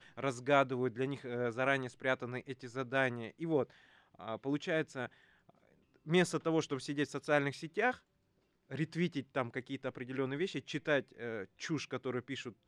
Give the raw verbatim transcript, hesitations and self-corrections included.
разгадывают, для них э, заранее спрятаны эти задания. И вот, э, получается, вместо того, чтобы сидеть в социальных сетях, ретвитить там какие-то определенные вещи, читать э, чушь, которую пишут